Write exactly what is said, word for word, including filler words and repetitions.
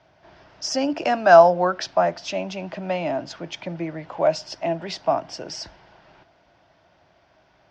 SyncML works by exchanging commands, which can be requests and responses.